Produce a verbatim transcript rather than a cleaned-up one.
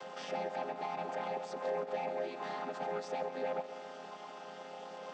Shine from the bottom, drop, support, battery. Of course, that'll be over.